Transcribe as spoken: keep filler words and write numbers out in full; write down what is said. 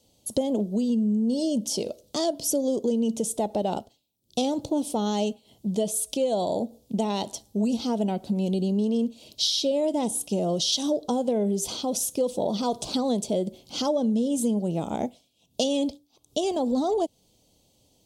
spend, we need to, absolutely need to step it up. Amplify the skill that we have in our community, meaning share that skill, show others how skillful, how talented, how amazing we are. And, and along with